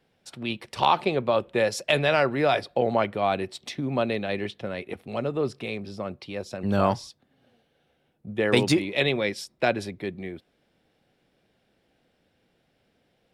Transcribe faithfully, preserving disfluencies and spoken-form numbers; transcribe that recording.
week talking about this, and then I realized, oh my God, it's two Monday Nighters tonight. If one of those games is on T S N no. Plus, there they will do- be. Anyways, that is a good news.